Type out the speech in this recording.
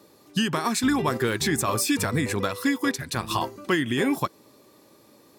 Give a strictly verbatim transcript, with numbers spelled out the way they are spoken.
一百二十六万个制造虚假内容的黑灰产账号被连环。